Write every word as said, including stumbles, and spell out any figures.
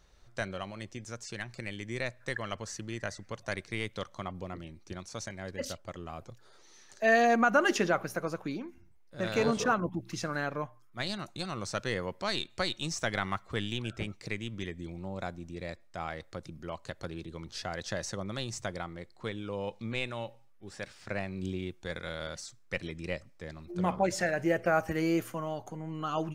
Tendo la monetizzazione anche nelle dirette con la possibilità di supportare i creator con abbonamenti. Non so se ne avete eh, già parlato. Eh, ma da noi c'è già questa cosa qui? Perché eh, non so. ce l'hanno tutti, se non erro. Ma io, no, io non lo sapevo. Poi, poi Instagram ha quel limite incredibile di un'ora di diretta e poi ti blocca e poi devi ricominciare. Cioè, secondo me Instagram è quello meno user friendly per, per le dirette. Non ma poi sai, la diretta da telefono con un audio